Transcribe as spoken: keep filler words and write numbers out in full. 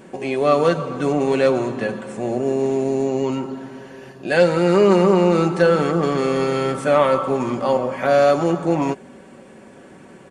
وودوا لو تكفرون لن تنفعكم أرحامكم